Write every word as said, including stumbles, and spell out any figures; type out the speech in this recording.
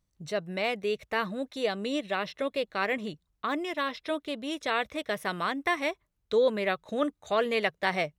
जब मैं देखता हूँ कि अमीर राष्ट्रों के कारण ही अन्य राष्ट्रों के बीच आर्थिक असमानता है तो मेरा ख़ून खौलने लगता है।